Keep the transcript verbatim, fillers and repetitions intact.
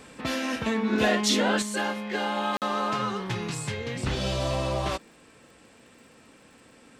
and let yourself go.